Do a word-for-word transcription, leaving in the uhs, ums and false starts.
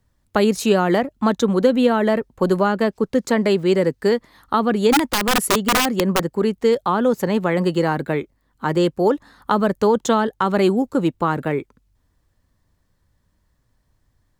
பயிற்சியாளர் மற்றும் உதவியாளர் பொதுவாக குத்துச்சண்டை வீரருக்கு அவர் என்ன தவறு செய்கிறார் என்பது குறித்து ஆலோசனை வழங்குகிறார்கள், அதே போல் அவர் தோற்றால் அவரை ஊக்குவிப்பார்கள்.